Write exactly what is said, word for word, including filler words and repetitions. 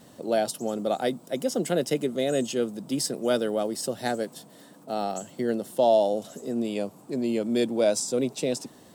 last one, but I, I guess I'm trying to take advantage of the decent weather while we still have it uh, here in the fall in the uh, in the uh, Midwest. So any chance to